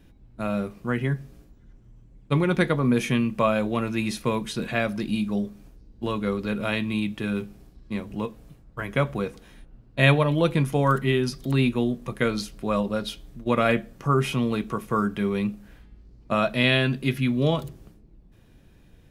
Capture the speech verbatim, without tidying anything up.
uh, right here. I'm going to pick up a mission by one of these folks that have the Eagle logo that I need to, you know, look, rank up with. And what I'm looking for is legal because, well, that's what I personally prefer doing. Uh, and if you want,